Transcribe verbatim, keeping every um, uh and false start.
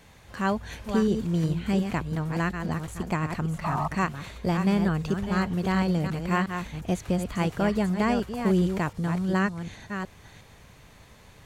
เขาที่มีให้กับน้องลักลักษิกาคำขำค่ะและแน่นอนที่พลาดไม่ได้เลยนะคะ เอส บี เอส ไทยก็ยังได้คุยกับน้องลัก